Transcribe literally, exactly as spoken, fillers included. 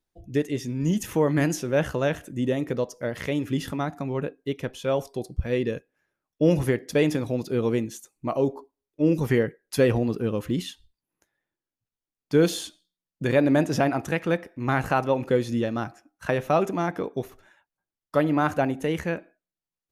dit is niet voor mensen weggelegd die denken dat er geen vlies gemaakt kan worden. Ik heb zelf tot op heden ongeveer tweeëntwintighonderd euro winst, maar ook ongeveer tweehonderd euro verlies. Dus de rendementen zijn aantrekkelijk, maar het gaat wel om keuzes die jij maakt. Ga je fouten maken of kan je maag daar niet tegen?